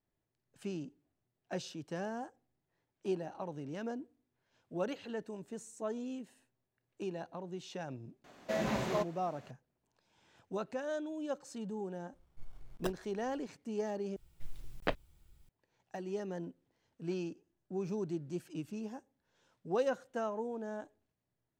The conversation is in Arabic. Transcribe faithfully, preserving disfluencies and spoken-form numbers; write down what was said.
في الشتاء إلى أرض اليمن، ورحلة في الصيف إلى أرض الشام المباركة. وكانوا يقصدون من خلال اختيارهم اليمن لوجود الدفء فيها، ويختارون